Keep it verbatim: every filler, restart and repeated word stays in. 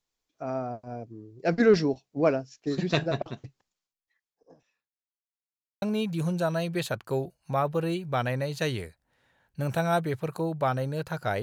a, a vu le jour. Voilà, c'était juste une aparté. नोंथांनि दिहुनजानाय बेसादखौ माबोरै बानायनाय जायो? नोंथाङा बेफोरखौ बानायनो थाखाय